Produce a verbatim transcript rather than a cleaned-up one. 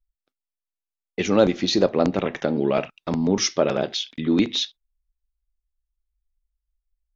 És un edifici de planta rectangular amb murs paredats, lluïts.